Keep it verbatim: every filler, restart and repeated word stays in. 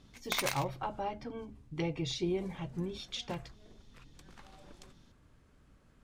Die juristische Aufarbeitung der Geschehen hat nicht stattgefunden.